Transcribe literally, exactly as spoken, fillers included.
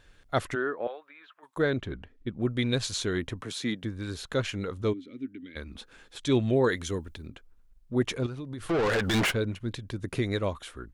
After all these were granted, it would be necessary to proceed to the discussion of those other demands, still more exorbitant, which a little before had been transmitted to the king at Oxford.